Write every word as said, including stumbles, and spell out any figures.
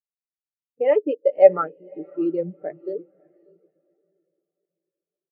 Can I take the M R T to Stadium Crescent?